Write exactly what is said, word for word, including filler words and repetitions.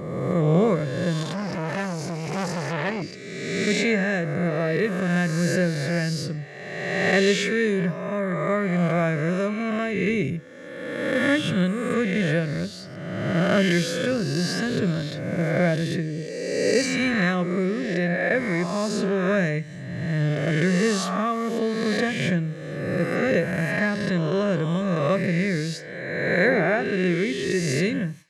But she had provided for Mademoiselle's ransom, and a shrewd, hard bargain driver though he might be, the Frenchman would be generous, understood the sentiment of gratitude. This he now proved in every possible way, and under his powerful protection, the credit of Captain Blood among the buccaneers very rapidly reached its zenith.